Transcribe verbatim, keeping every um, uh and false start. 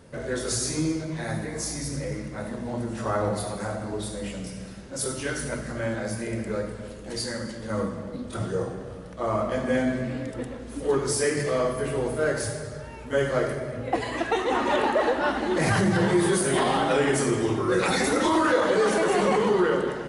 There's a scene, and I think it's season eight, I think I'm going through the trials of having hallucinations. And so Jen's gonna come in as me and be like, hey Sam, you know, time to go. Uh, and then, for the sake of visual effects, make like, he's just like, I think it's in the blooper reel. It's in the blooper reel. It is, it's in the blooper reel.